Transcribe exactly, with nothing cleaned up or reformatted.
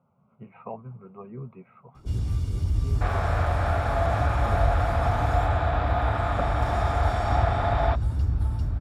Ils formèrent le noyau des forces de sécurité.